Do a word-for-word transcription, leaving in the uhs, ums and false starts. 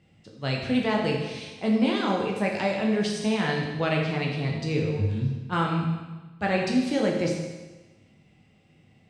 like pretty badly. And now it's like I understand what I can and can't do. Mm-hmm. Um, but I do feel like this